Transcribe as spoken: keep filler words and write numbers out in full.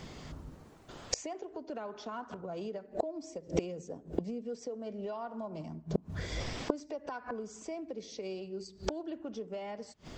O Centro Cultural Teatro Guaíra, com certeza, vive o seu melhor momento. Com espetáculos sempre cheios, público diverso